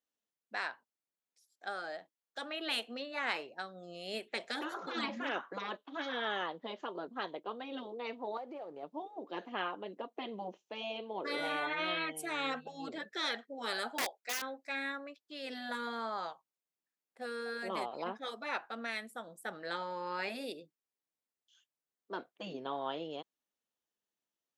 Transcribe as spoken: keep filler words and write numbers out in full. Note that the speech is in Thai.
แบบ ส เอ่อ ก็ไม่เล็กไม่ใหญ่ เอางี้ แต่ก็ ก็เคยขับรถผ่าน เคยขับรถผ่าน แต่ก็ไม่รู้ไง เพราะว่าเดี๋ยวเนี้ยพวกหมูกระทะมันก็เป็นบุฟเฟต์หมดอา แล้วไชาบู ถ้าง เกิดหัวละ หกเก้าเก้า ไม่กินหรอก เธอ เหรอ? เดี๋ยวเนี้แลย้ว เขาแบบประมาณ สองสามร้อย แบบตี๋น้อย อย่างเงี้ย